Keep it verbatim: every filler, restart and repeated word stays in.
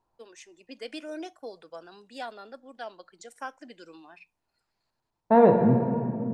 gibi de bir örnek oldu bana. Bir yandan da buradan bakınca farklı bir durum var. Evet.